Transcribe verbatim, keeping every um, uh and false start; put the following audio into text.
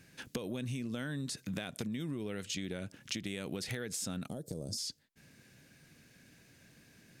But when he learned that the new ruler of Judah, Judea was Herod's son Archelaus,